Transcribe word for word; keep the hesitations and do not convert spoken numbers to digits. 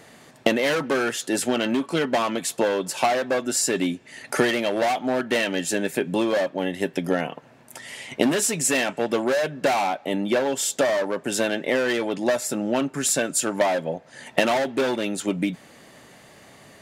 An airburst is when a nuclear bomb explodes high above the city, creating a lot more damage than if it blew up when it hit the ground. In this example, the red dot and yellow star represent an area with less than one percent survival, and all buildings would be